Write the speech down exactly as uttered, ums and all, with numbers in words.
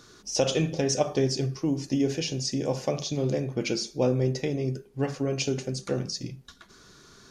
Such in-place updates improve the efficiency of functional languages while maintaining referential transparency.